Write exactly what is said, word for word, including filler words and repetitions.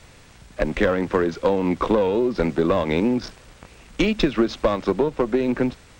and caring for his own clothes and belongings, each is responsible for being concerned